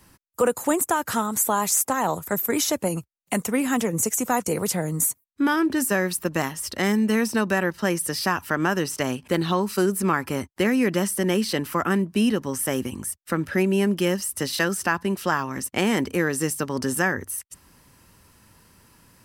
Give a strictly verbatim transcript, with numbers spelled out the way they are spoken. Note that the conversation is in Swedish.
Go to quince.com slash style for free shipping and three sixty-five day returns. Mom deserves the best, and there's no better place to shop for Mother's Day than Whole Foods Market. They're your destination for unbeatable savings, from premium gifts to show-stopping flowers and irresistible desserts.